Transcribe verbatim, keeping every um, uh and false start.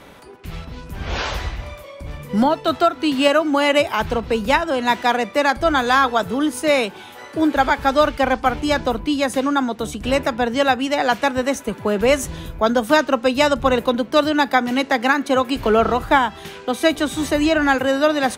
Mototortillero muere atropellado en la carretera Tonalá, Agua Dulce. Un trabajador que repartía tortillas en una motocicleta perdió la vida a la tarde de este jueves cuando fue atropellado por el conductor de una camioneta Grand Cherokee color roja. Los hechos sucedieron alrededor de las